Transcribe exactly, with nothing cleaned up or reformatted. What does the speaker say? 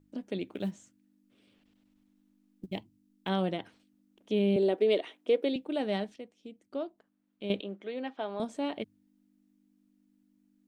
Las películas. Ya. Ahora, que la primera, ¿qué película de Alfred Hitchcock eh, incluye una famosa